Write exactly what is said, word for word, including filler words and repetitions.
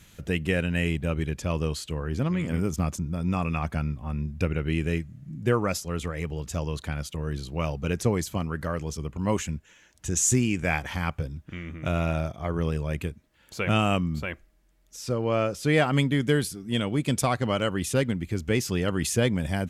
that they get in A E W to tell those stories. And I mean, mm-hmm. that's not not a knock on on W W E. They their wrestlers are able to tell those kind of stories as well. But it's always fun, regardless of the promotion, to see that happen. Mm-hmm. Uh, I really like it. Same. Um, Same. So, uh, so yeah, I mean, dude, there's, you know, we can talk about every segment because basically every segment had